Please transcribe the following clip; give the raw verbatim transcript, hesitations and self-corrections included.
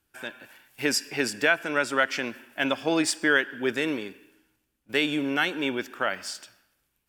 his, his death and resurrection and the Holy Spirit within me, they unite me with Christ.